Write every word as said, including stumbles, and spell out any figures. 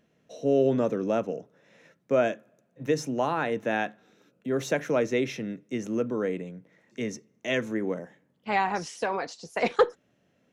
whole nother level. But this lie that your sexualization is liberating is everywhere. Okay, I have so much to say.